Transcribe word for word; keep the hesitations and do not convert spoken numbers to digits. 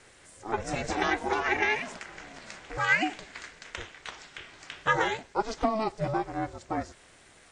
What, so it's allowed Friday? Right? Alright, I'll just call after eleven, I suppose.